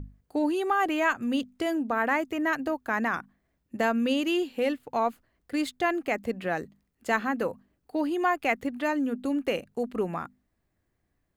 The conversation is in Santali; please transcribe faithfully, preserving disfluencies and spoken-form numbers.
ᱠᱳᱦᱤᱢᱟ ᱨᱮᱭᱟᱜ ᱢᱤᱫᱴᱟᱝ ᱵᱟᱰᱟᱭ ᱛᱮᱱᱟᱜ ᱫᱚ ᱠᱟᱱᱟ ᱫᱟ Marie help of Christian cathedral, ᱡᱟᱦᱟᱸ ᱫᱚ ᱠᱳᱦᱤᱢᱟ ᱠᱮᱛᱷᱮᱰᱨᱟᱞ ᱧᱩᱛᱩᱢ ᱛᱮ ᱩᱯᱨᱩᱢᱟ ᱾